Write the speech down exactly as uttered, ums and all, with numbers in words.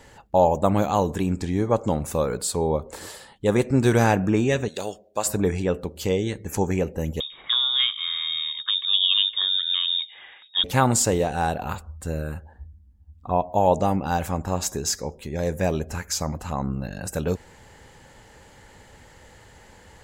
Adam har ju aldrig intervjuat någon förut, så jag vet inte hur det här blev. Jag hoppas det blev helt okej. Det får vi helt enkelt. Jag kan säga är att ja, Adam är fantastisk och jag är väldigt tacksam att han ställde upp.